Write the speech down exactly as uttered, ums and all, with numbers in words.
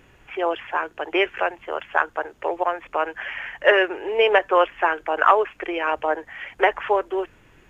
Franciaországban, Dél-Franciaországban, Provence-ban, Németországban, Ausztriában megfordult,